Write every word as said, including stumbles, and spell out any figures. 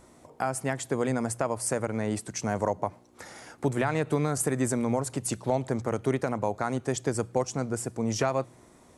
А сняг ще вали на места в Северна и Източна Европа. Под влиянието на средиземноморски циклон температурите на Балканите ще започнат да се понижават.